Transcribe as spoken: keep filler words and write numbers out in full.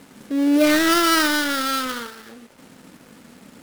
Ня.